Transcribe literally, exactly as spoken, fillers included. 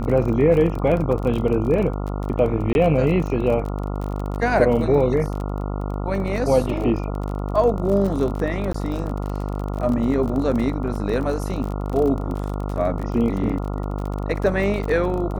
brasileiro aí? Você conhece bastante brasileiro que tá vivendo aí? Você já Cara, trombou alguém? Conheço. Ou é difícil? Alguns, eu tenho, assim, ami- alguns amigos brasileiros, mas assim, poucos, sabe? Sim, sim. E é que também eu